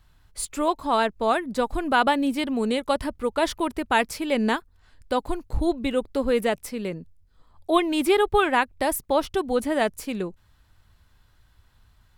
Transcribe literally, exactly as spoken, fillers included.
Stroke হওয়ার পর যখন বাবা নিজের মনের কথা প্রকাশ করতে পারছিলেন না, তখন খুব বিরক্ত হয়ে যাচ্ছিলেন। ওঁর নিজের ওপর রাগটা স্পষ্ট বোঝা যাচ্ছিল।